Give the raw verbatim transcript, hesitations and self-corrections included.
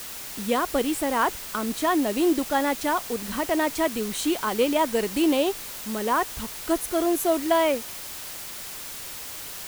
या परिसरात आमच्या नवीन दुकानाच्या उद्घाटनाच्या दिवशी आलेल्या गर्दीने मला थक्कच करून सोडलंय.